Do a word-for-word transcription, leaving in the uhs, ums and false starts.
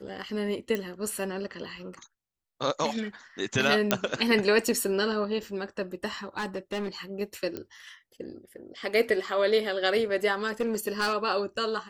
لا احنا نقتلها. بص انا اقول لك على حاجه. اح احنا نقتلها. احنا احنا دلوقتي وصلنا لها وهي في المكتب بتاعها وقاعده بتعمل حاجات في ال... في ال... في الحاجات اللي حواليها الغريبه دي، عماله تلمس الهوا بقى وتطلع